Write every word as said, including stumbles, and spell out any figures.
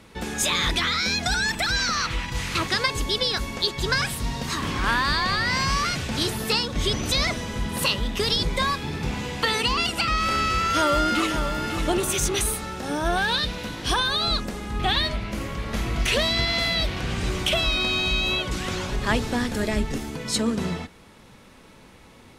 ジャガーノート高町ビビオ行きます。はあ一戦必中セイクリッドブレイザー。ハオルお見せします。はあハオダンクーケーンハイパードライブ承認。